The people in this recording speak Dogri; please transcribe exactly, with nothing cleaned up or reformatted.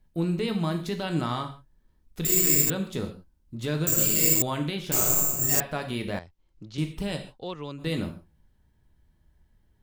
उं'दे मंच दा नांऽ त्रिवेंद्रम च जगती दे गुआंढै शा लैता गेदा ऐ जित्थै ओह् रौंह्‌दे न।